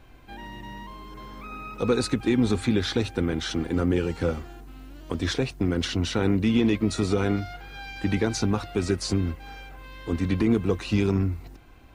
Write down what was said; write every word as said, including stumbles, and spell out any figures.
Aber es gibt ebenso viele schlechte Menschen in Amerika. Und die schlechten Menschen scheinen diejenigen zu sein, die die ganze Macht besitzen und die die Dinge blockieren,